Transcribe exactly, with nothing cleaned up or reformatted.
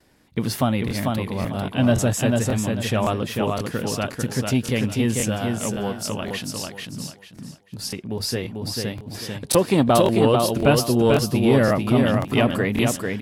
It was funny. It was funny to him. And as I said to him on the show, I look forward to critiquing his award selections. We'll see. We'll see. We'll see. Talking about awards, the best awards of the year are upcoming. The upgrade. The upgrade.